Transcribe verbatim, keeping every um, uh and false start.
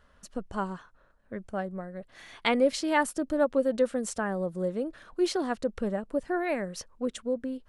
Papa, replied Margaret, and if she has to put up with a different style of living, we shall have to put up with her airs, which will be